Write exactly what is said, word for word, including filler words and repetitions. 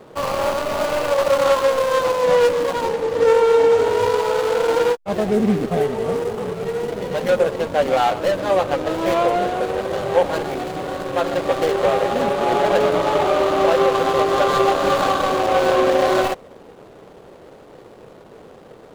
また出るんじゃないの？先ほどの瞬間には前半ははちじゅうご後半にさんじゅっこペースを上げてかなりワイドショットを使っています。